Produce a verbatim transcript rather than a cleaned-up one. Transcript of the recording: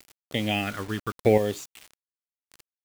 working on a Reaper course.